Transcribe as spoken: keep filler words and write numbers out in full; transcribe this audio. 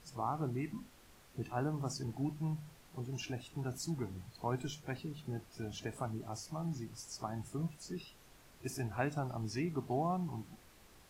das wahre Leben mit allem, was im Guten und im Schlechten dazugehört. Heute spreche ich mit äh, Stefanie Assmann, sie ist zweiundfünfzig, ist in Haltern am See geboren und